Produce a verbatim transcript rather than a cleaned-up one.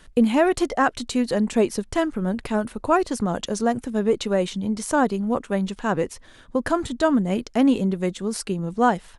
Inherited aptitudes and traits of temperament count for quite as much as length of habituation in deciding what range of habits will come to dominate any individual's scheme of life.